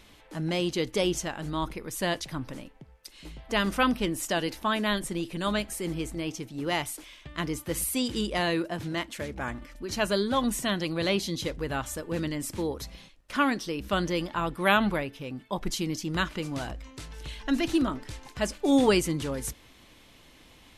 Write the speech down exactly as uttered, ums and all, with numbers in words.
a major data and market research company. Dan Frumkin studied finance and economics in his native U S and is the C E O of Metro Bank, which has a long-standing relationship with us at Women in Sport, currently funding our groundbreaking opportunity mapping work. And Vicky Monk has always enjoyed